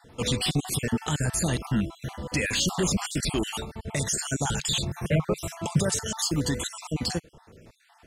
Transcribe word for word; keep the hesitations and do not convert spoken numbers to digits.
Die Kinofilm aller Zeiten. Der Show des Multiclub. Extra large. Und das absolute Grund.